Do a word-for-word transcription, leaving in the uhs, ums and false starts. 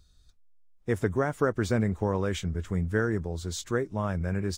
If the graph representing correlation between variables is straight line, then it is